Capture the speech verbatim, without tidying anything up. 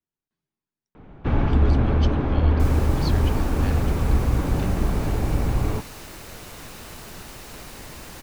He was much involved in the research and management.